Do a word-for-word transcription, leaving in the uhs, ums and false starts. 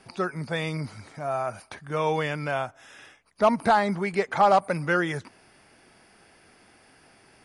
certain thing uh, to go in. Uh, sometimes we get caught up in various